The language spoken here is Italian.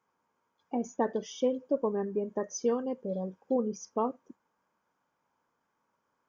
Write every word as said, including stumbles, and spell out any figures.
È stato scelto come ambientazione per alcuni spot